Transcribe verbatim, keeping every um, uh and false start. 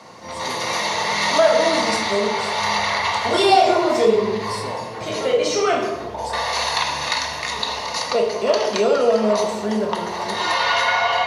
Let lose this thing. We ain't losing. Okay, wait, destroy him. Wait, you're not the only one who has a freeze up.